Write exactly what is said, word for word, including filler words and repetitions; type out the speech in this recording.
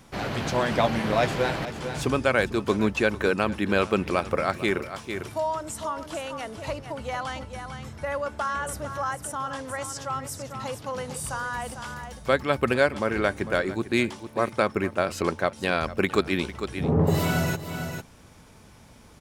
Sementara itu, pengujian keenam di Melbourne telah berakhir. Horns honking and people yelling. There were bars with lights on and restaurants with people inside. Baiklah pendengar, marilah kita ikuti warta berita selengkapnya berikut ini.